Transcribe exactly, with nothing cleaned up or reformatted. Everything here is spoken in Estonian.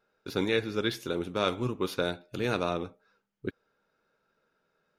See on Jeesuse ristilemise päev kurbuse ja leinapäev või